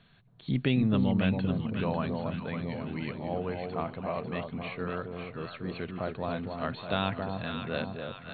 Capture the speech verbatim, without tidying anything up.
Keeping the momentum going, something we always talk about, making sure those research pipelines are stacked and that